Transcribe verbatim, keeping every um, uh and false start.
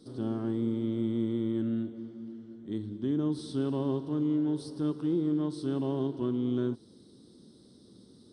نستعين اهدنا الصراط المستقيم صراط الذين